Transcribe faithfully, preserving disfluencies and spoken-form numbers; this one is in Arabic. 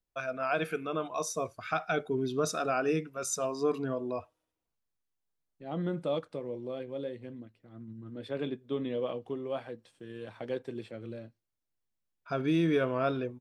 انا عارف ان انا مقصر في حقك ومش بسأل عليك، بس اعذرني والله. يا عم انت اكتر والله، ولا يهمك يا عم. مشاغل الدنيا بقى، وكل واحد في حاجات اللي شغلاه. حبيبي يا معلم.